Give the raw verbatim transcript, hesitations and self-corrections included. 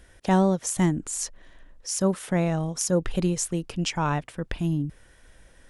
shell of sense, so frail, so piteously contrived for pain.